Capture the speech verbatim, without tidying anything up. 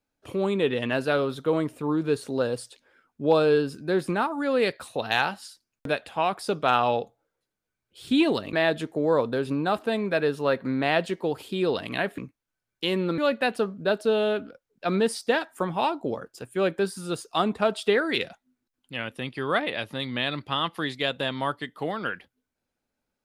pointed in as I was going through this list was there's not really a class that talks about healing magical world. There's nothing that is like magical healing. I feel in the I feel like that's a that's a a misstep from Hogwarts. I feel like this is an untouched area. Yeah, I think you're right. I think Madame Pomfrey's got that market cornered.